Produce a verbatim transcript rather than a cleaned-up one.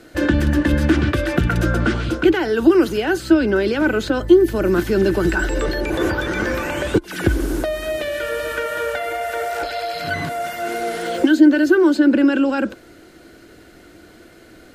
¿Qué tal? Buenos días, soy Noelia Barroso, Información de Cuenca. Nos interesamos en primer lugar